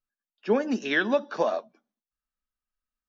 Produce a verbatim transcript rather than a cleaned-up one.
Join the Ear Look Club.